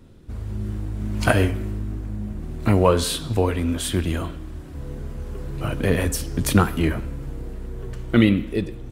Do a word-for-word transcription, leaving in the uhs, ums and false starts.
I, I was avoiding the studio, but it's, it's not you. I mean, it,